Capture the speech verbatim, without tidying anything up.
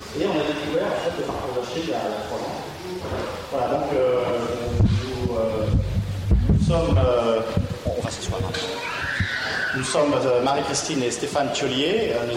Et on a découvert en fait, par Provercher il y a trois ans. Voilà, donc euh, nous, euh, nous sommes. Euh, on va s'asseoir. Nous sommes Marie-Christine et Stéphane Thiollier.